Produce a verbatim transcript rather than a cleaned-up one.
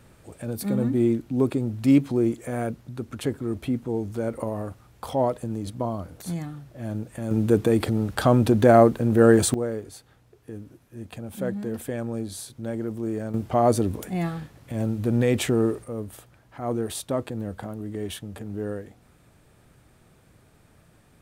And it's mm-hmm. going to be looking deeply at the particular people that are caught in these binds, yeah. and, and that they can come to doubt in various ways. It, it can affect mm-hmm. their families negatively and positively. Yeah. And the nature of how they're stuck in their congregation can vary.